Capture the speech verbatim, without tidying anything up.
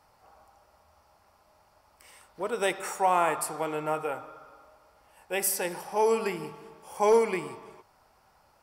What do they cry to one another? They say, "Holy, holy,